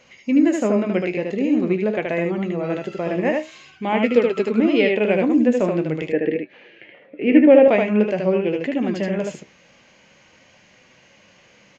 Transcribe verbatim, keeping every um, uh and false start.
இந்த சவுந்தம்பட்டி கத்திரி உங்கள் வீட்டில் கட்டாயமாக நீங்கள் வளர்த்து பாருங்கள். மாடி தோட்டத்துக்குமே ஏற்ற ரகம் இந்த சவுந்தம்பட்டி கத்திரி. இது போல பயனுள்ள தகவல்களுக்கு நம்ம சேனலை